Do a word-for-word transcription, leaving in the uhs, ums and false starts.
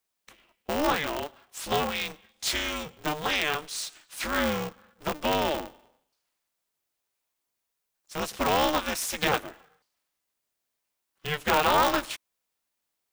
oil flowing to the lamps through the bowl. So let's put all of this together. You've got olive